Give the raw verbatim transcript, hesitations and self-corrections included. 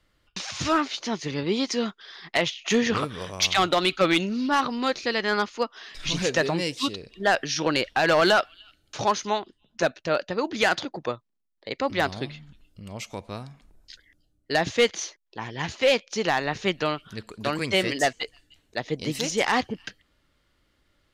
Enfin, putain, t'es réveillé toi? Eh, je te jure, Ouais, tu t'es bah. endormi comme une marmotte là la dernière fois. J'ai dû Ouais, mais t'attendre mec. toute euh, la journée. Alors là, franchement, t'as- t'as- t'avais oublié un truc ou pas? T'avais pas oublié un Non. truc? Non, je crois pas. La fête, la, la fête, tu sais, la, la fête dans, De, quoi- de dans quoi le une thème, fête? la fête, la fête Il y a une déguisée. fête Ah, t'es p-